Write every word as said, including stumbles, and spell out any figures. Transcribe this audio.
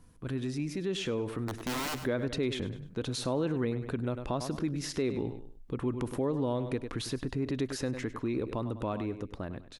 But it is easy to show from the theory of gravitation that a solid ring could not possibly be stable, but would before long get precipitated eccentrically upon the body of the planet.